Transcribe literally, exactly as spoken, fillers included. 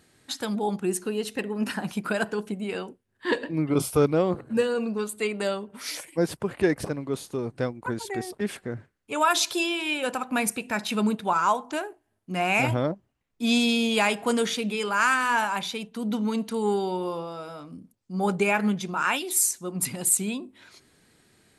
Acho tão bom, por isso que eu ia te perguntar aqui qual era a tua opinião. Não gostou, não? Não, não gostei, não. Mas por que que você não gostou? Tem alguma coisa específica? Eu acho que eu tava com uma expectativa muito alta, né? Aham. E aí, quando eu cheguei lá, achei tudo muito moderno demais, vamos dizer assim.